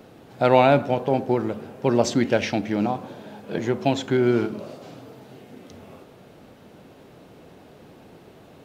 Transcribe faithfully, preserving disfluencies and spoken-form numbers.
Alors important pour, pour la suite du championnat, je pense que